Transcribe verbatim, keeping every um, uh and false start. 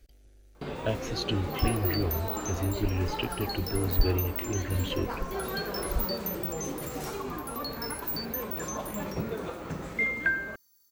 Access to a clean room is usually restricted to those wearing a clean room suit.